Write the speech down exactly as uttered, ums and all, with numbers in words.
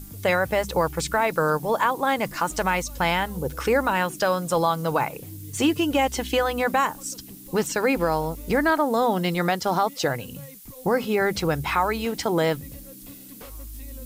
Therapist or prescriber will outline a customized plan with clear milestones along the way, so you can get to feeling your best. With Cerebral, you're not alone in your mental health journey. We're here to empower you to live